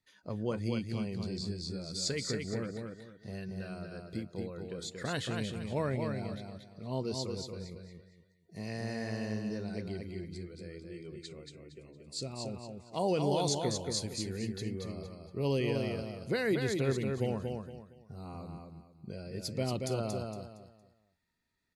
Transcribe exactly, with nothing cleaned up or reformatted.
of what he, what he claims is his uh, sacred, sacred work, work, and, and uh, that people, people are just trashing it and whoring it out, and all this all sort, sort of thing. thing. And then I give you Exhibit A, League of Extraordinary Gentlemen. So, oh, and Lost Girls, Girls if you're into uh, really uh, very, very disturbing, disturbing porn. porn. Um, uh, it's about... Uh,